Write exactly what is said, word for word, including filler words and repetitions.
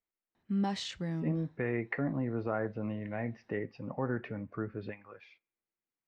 Mushroom. Jinpei currently resides in the United States in order to improve his English.